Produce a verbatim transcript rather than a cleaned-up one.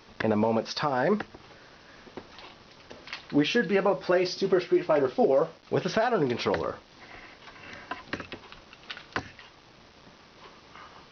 in a moment's time, we should be able to play Super Street Fighter four with a Saturn controller.